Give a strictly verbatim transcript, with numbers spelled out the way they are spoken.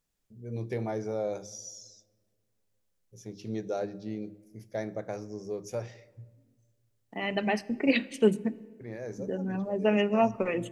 Eu não tenho mais as, essa intimidade de ficar indo para casa dos outros, sabe? É, ainda mais com crianças, né? É, Já não é exatamente. mais a mesma coisa.